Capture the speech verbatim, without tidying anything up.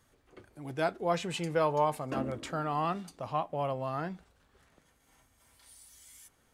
And with that washing machine valve off, I'm now going to turn on the hot water line.